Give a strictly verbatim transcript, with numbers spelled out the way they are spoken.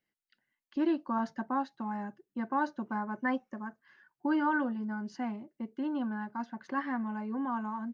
Kirikuaasta paastoajad ja paastopäevad näitavad, kui oluline on see, et inimene kasvaks lähemale Jumala